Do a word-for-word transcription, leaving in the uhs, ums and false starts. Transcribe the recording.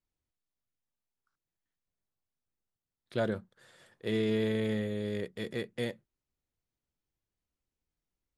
Claro. Eh, eh, eh, eh,